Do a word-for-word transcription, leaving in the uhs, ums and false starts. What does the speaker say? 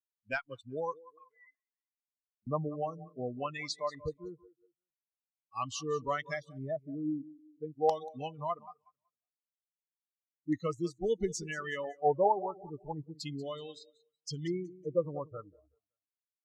that much more number one or one A starting pitcher, I'm sure Brian Cashman, he has to really think long, long and hard about it. Because this bullpen scenario, although it worked for the twenty fifteen Royals, to me, it doesn't work for everyone.